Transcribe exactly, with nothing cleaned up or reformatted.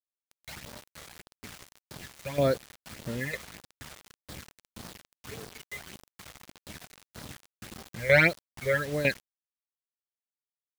Saw it. Alright. Yeah, there it went.